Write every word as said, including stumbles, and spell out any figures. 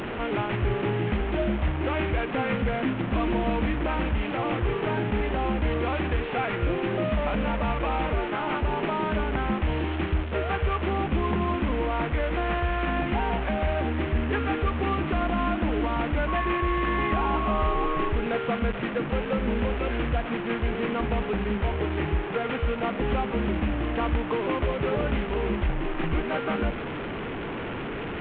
Very soon I'll be traveling. Travel go, go, go, go. Goodness and mercy.